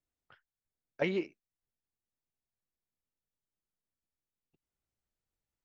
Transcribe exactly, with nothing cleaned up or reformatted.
Hay,